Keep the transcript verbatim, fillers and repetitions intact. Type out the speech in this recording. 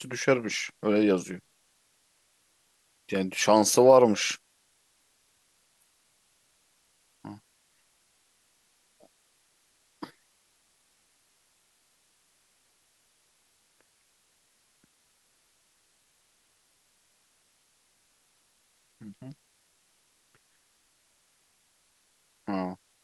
düşermiş. Öyle yazıyor. Yani şansı varmış. Hı. Hı hı. Ha.